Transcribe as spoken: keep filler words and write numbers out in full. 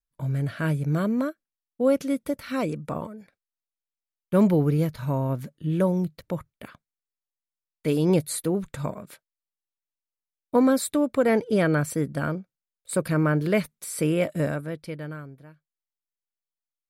om en hajmamma och ett litet hajbarn. De bor i ett hav långt borta. Det är inget stort hav. Om man står på den ena sidan så kan man lätt se över till den andra.